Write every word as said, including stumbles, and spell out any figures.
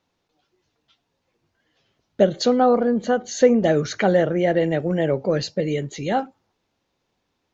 Pertsona horrentzat zein da Euskal Herriaren eguneroko esperientzia?